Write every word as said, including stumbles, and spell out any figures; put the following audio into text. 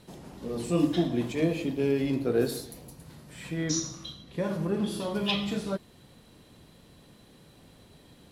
sunt publice și de interes și chiar vrem să avem acces la